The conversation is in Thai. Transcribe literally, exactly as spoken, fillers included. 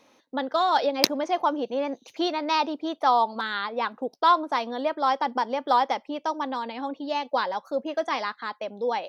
มันก็ยังไงคือไม่ใช่ความผิดนี่แน่พี่แน่ๆที่พี่จองมาอย่างถูกต้องจ่ายเงินเรียบร้อยตัดบัตรเรียบร้อยแต่พี่ต้องมานอนในห้องที่แย่กว่าแล้วคือพี่ก็จ่ายราคาเต็มด้วย